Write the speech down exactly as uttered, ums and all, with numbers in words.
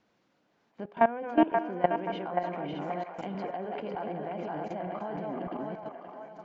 The priority is to leverage our strengths and to allocate our investments accordingly.